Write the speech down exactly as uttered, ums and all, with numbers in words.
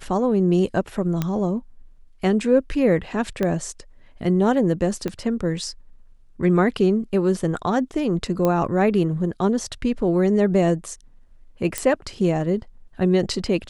following me up from the hollow, Andrew appeared half-dressed and not in the best of tempers, remarking it was an odd thing to go out riding when honest people were in their beds. Except, he added, I meant to take